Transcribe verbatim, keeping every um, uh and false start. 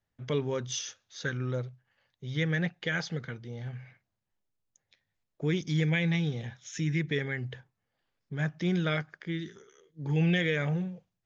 Apple watch cellular, ये मैंने cash में कर दिए हैं। कोई ईएमआई नहीं है, सीधी पेमेंट। मैं तीन लाख की घूमने गया हूँ,